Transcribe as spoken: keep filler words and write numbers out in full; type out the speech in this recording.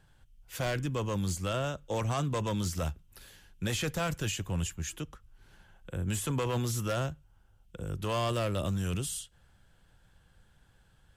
Ferdi babamızla, Orhan babamızla, Neşet Ertaş'ı konuşmuştuk. Ee, Müslüm babamızı da e, dualarla anıyoruz.